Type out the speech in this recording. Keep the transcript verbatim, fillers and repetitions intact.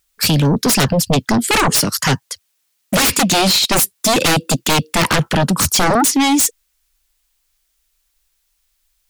Xylotos Lebensmittel verursacht hat. Wichtig ist, dass die Etikette auch Produktionsweise